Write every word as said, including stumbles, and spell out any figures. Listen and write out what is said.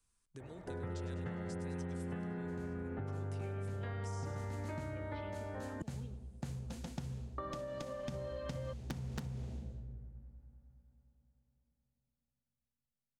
The multi-general stands before the protein forms.